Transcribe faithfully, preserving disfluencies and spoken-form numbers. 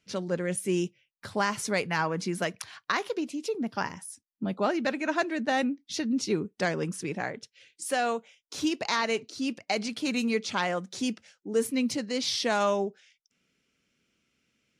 literacy class right now. And she's like, I could be teaching the class. I'm like, well, you better get a hundred then, shouldn't you, darling sweetheart? So keep at it. Keep educating your child. Keep listening to this show.